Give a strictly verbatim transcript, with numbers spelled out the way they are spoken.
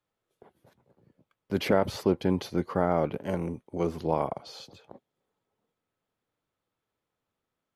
The chap slipped into the crowd and was lost.